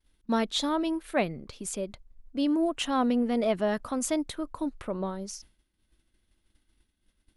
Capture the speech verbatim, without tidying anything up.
"My charming friend," he said, "be more charming than ever, consent to a compromise."